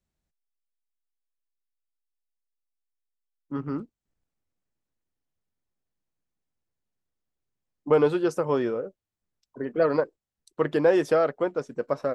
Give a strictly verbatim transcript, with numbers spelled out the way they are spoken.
Ujú. Bueno, eso ya está jodido, ¿eh? Porque claro, na- porque nadie se va a dar cuenta si te pasa